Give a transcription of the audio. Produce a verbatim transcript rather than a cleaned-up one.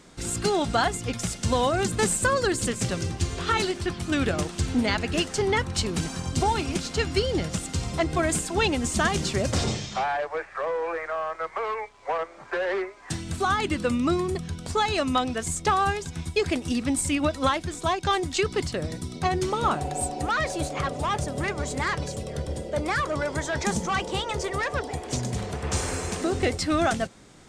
School bus explores the solar system. Pilot to Pluto. Navigate to Neptune. Voyage to Venus. And for a swing and side trip, I was strolling on the moon one day. Fly to the moon, play among the stars. You can even see what life is like on Jupiter and Mars. Mars used to have lots of rivers and atmosphere, but now the rivers are just dry canyons and riverbeds. Book a tour on the